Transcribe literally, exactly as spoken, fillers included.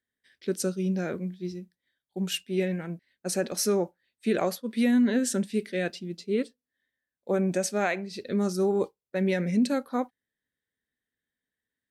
Glycerin da irgendwie rumspielen und was halt auch so viel ausprobieren ist und viel Kreativität. Und das war eigentlich immer so bei mir im Hinterkopf.